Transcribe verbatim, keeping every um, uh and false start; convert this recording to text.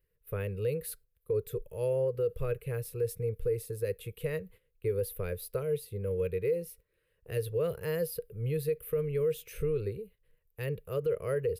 Find links, go to all the podcast listening places that you can. Give us five stars, you know what it is, as well as music from yours truly and other artists.